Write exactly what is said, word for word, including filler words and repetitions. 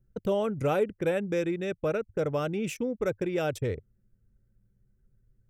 અર્થોન dried ક્રેનબેરીને પરત કરવાની શું પ્રક્રિયા છે?